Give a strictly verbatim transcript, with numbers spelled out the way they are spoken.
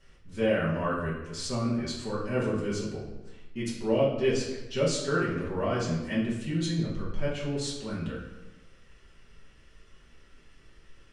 There, Margaret, the sun is forever visible, its broad disk just skirting the horizon and diffusing a perpetual splendor.